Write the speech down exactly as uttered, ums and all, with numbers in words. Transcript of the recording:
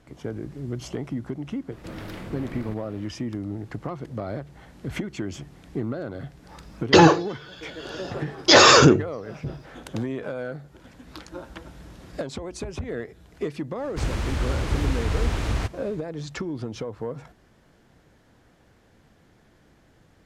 It said it would stink, you couldn't keep it. Many people wanted, you see, to, to profit by it. The futures in manna. But it didn't work. There you go. The, uh, and so it says here, if you borrow something from the neighbor, uh, that is tools and so forth,